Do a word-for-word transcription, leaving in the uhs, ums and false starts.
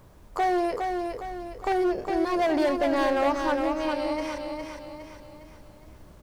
ก็ก็ก็น่าจะเรียนไปนานแล้วค่ะแม่